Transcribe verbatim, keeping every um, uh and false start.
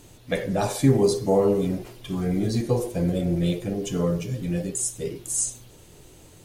McDuffie was born into a musical family in Macon, Georgia, United States.